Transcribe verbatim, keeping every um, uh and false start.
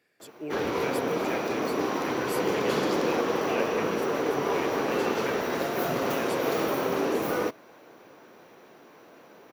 or investment objectives and receiving it does not provide any form of relationship.